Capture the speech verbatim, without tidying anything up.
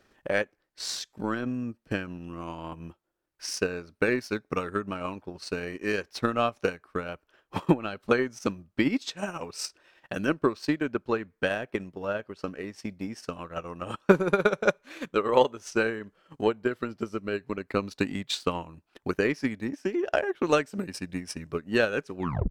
At Scrimpimrom says, basic, but I heard my uncle say, eh, turn off that crap when I played some Beach House and then proceeded to play Back in Black or some A C D song, I don't know. They were all the same. What difference does it make when it comes to each song? With A C D C, I actually like some A C D C, but yeah, that's a